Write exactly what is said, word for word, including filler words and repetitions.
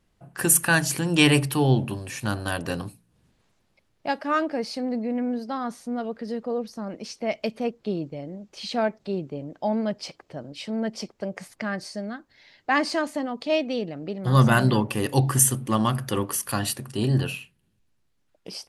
Kıskançlığın gerekli olduğunu düşünenlerdenim. Ya kanka şimdi günümüzde aslında bakacak olursan işte etek giydin, tişört giydin, onunla çıktın, şununla çıktın kıskançlığına. Ben şahsen okey değilim. Bilmem Ama ben sen de ne. okey. O kısıtlamaktır, o kıskançlık değildir.